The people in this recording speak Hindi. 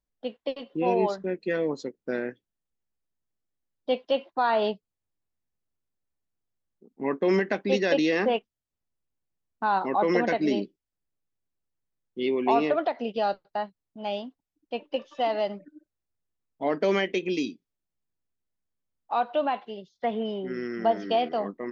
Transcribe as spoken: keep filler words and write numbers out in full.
टिक टिक यार फोर। इसका क्या हो सकता है? टिक टिक फाइव। ऑटो में टकली टिक जा रही टिक है। सिक्स। हाँ, ऑटो में टकली। ऑटोमेटिकली। यही बोलेंगे। ऑटोमेटिकली क्या होता है? नहीं। टिक टिक सेवन। ऑटोमेटिकली। ऑटोमेटिकली सही। बच गए हम्म तुम। ऑटो